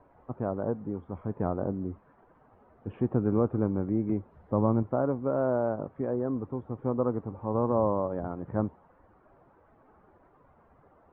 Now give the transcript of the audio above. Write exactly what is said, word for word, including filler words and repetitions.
صحتي على قدي وصحتي على قدي. الشتاء دلوقتي لما بيجي، طبعا انت عارف بقى، في ايام بتوصل فيها درجة الحرارة يعني خمسة.